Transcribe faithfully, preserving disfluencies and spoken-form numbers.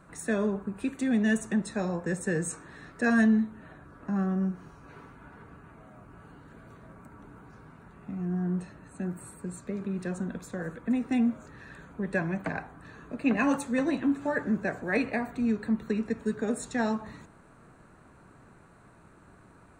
So we keep doing this until this is done. Um, and since this baby doesn't absorb anything, we're done with that. Okay, now it's really important that right after you complete the glucose gel,